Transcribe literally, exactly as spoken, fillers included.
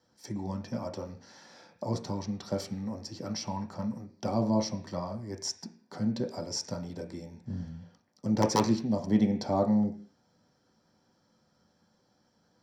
Figurentheatern austauschen, treffen und sich anschauen kann. Und da war schon klar, jetzt könnte alles da niedergehen. Mhm. Und tatsächlich nach wenigen Tagen